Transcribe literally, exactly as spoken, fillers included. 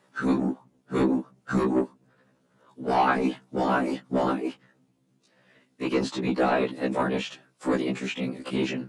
Who, who, who? Why, why, why? Begins to be dyed and varnished for the interesting occasion.